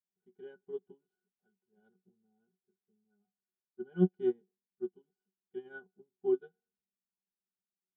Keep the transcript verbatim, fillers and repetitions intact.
que crea Pro Tools al crear una sección nueva. Primero que Pro Tools crea un folder